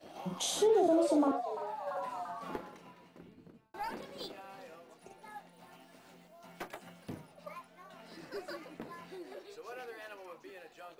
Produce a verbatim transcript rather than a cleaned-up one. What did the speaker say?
吃的东西吗？